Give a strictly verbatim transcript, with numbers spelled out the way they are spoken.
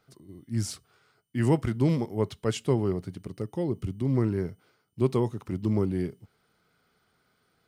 из его придум... вот почтовые вот эти протоколы придумали до того, как придумали